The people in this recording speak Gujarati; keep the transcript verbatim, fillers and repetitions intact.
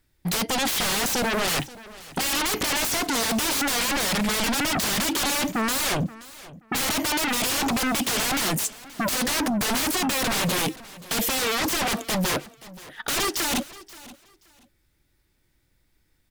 જે તરફ શાળા સરોવર એની તરફ નદી સ્નાન રેલવેનો જારી કરાયેલ નિયમ ત્યારે તેને મર્યાદ બંધી કર્યામાં જ જગત બનેથી દૂર લાગે એફએઓ છે વક્તવ્ય અને